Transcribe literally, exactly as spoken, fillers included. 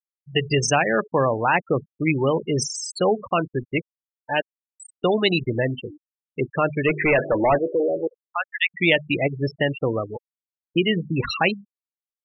the desire for a lack of free will is so contradictory at so many dimensions. It's contradictory at the logical level, contradictory at the existential level. It is the height